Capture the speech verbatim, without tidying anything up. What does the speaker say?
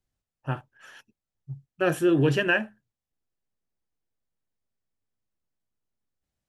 啊。那是我先来。